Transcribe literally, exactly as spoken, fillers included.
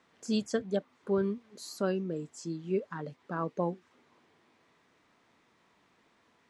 資質一般雖未至於壓力爆煲